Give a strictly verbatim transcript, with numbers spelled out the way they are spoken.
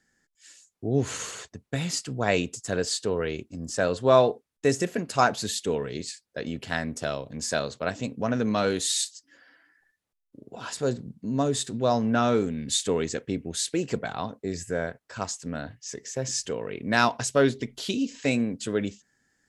Oof, the best way to tell a story in sales. Well, there's different types of stories that you can tell in sales, but I think one of the most, I suppose, most well-known stories that people speak about is the customer success story. Now, I suppose the key thing to really